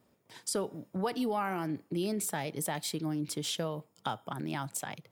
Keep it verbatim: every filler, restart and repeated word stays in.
So what you are on the inside is actually going to show up on the outside.